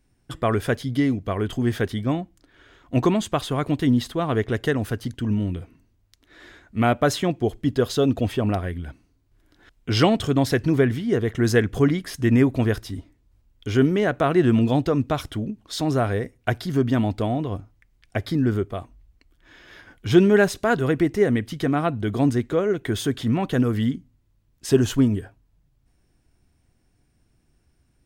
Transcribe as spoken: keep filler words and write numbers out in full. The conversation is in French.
par le fatiguer ou par le trouver fatigant, on commence par se raconter une histoire avec laquelle on fatigue tout le monde. Ma passion pour Peterson confirme la règle. J'entre dans cette nouvelle vie avec le zèle prolixe des néo-convertis. Je me mets à parler de mon grand homme partout, sans arrêt, à qui veut bien m'entendre, à qui ne le veut pas. Je ne me lasse pas de répéter à mes petits camarades de grandes écoles que ce qui manque à nos vies, c'est le swing.